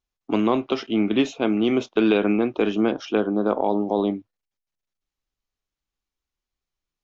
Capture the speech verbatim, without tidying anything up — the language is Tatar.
Моннан тыш инглиз һәм немец телләреннән тәрҗемә эшләренә дә алынгалыйм.